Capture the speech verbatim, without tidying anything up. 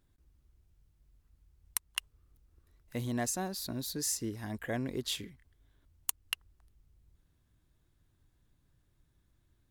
Ahinasanson nso si hankra no ekyir.